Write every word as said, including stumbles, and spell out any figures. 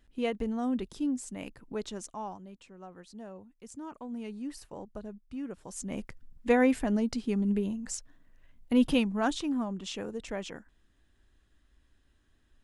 He had been loaned a king snake, which, as all nature lovers know, is not only a useful but a beautiful snake, very friendly to human beings. And he came rushing home to show the treasure.